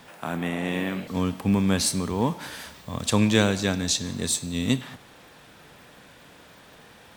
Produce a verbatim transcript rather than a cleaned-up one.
아멘. 오늘 본문 말씀으로 정죄하지 않으시는 예수님,